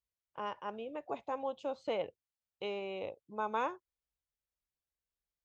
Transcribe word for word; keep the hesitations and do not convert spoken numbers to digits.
A, a mí me cuesta mucho ser eh, mamá